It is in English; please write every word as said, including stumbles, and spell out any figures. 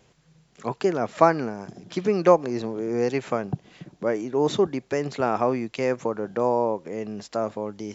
okay lah fun lah keeping dog is very fun but it also depends lah how you care for the dog and stuff all this